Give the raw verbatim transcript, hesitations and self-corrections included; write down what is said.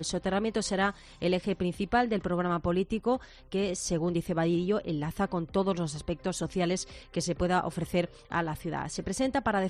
El soterramiento será el eje principal del programa político que, según dice Vadillo, enlaza con todos los aspectos sociales que se pueda ofrecer a la ciudad. Se presenta para